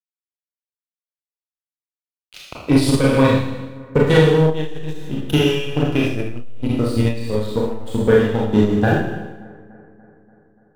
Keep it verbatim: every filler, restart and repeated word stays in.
Es súper bueno. Porque uno piensa que, que porque es de chiquitos y eso es como súper infantil y tal.